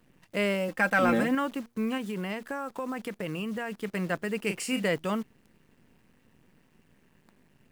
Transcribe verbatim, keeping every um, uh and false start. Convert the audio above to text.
Ε, καταλαβαίνω ναι. ότι μια γυναίκα ακόμα και πενήντα και πενήντα πέντε και εξήντα ετών